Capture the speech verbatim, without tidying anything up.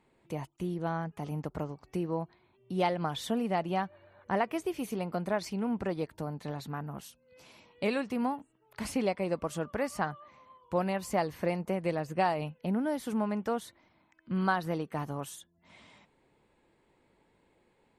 activa, talento productivo y alma solidaria a la que es difícil encontrar sin un proyecto entre las manos. El último casi le ha caído por sorpresa, ponerse al frente de las G A E en uno de sus momentos más delicados.